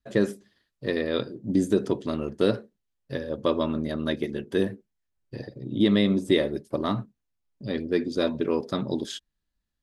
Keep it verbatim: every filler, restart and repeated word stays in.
Herkes e, bizde toplanırdı. E, babamın yanına gelirdi. E, yemeğimizi yerdik falan. Öyle de güzel bir ortam oluştu.